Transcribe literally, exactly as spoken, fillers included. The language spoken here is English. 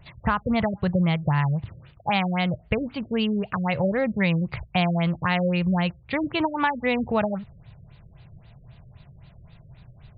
topping it up with the Ned guy. And basically, I order a drink, and I'm like drinking on my drink, whatever.